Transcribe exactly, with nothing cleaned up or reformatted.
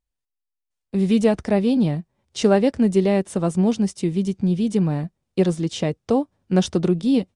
В виде откровения человек наделяется возможностью видеть невидимое и различать то, на что другие